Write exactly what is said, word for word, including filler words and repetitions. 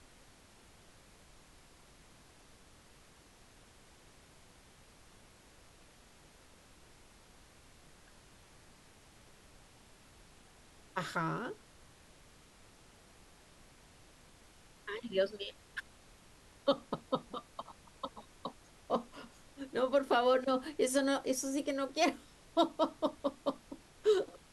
Ajá. Ay, Dios mío. No, por favor, no. Eso no, eso sí que no quiero.